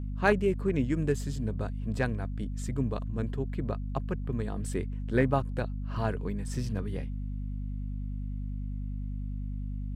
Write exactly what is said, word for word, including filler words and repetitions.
ꯍꯥꯏꯗꯤ ꯑꯩꯈꯣꯏꯅ ꯌꯨꯝꯗ ꯁꯤꯖꯤꯟꯅꯕ ꯍꯤꯟꯖꯥꯡ ꯅꯥꯄꯤ ꯁꯤꯒꯨꯝꯕ ꯃꯟꯊꯣꯛꯈꯤꯕ ꯑꯄꯠꯄ ꯃꯌꯥꯝꯁꯦ ꯂꯩꯕꯥꯛꯇ ꯍꯥꯔ ꯑꯣꯏꯅ ꯁꯤꯖꯤꯟꯅꯕ ꯌꯥꯏ꯫